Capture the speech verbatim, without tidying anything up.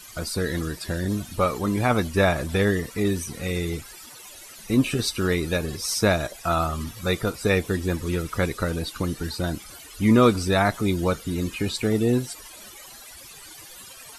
a certain return. But when you have a debt, there is a interest rate that is set. Um, like say, for example, you have a credit card that's twenty percent. You know exactly what the interest rate is.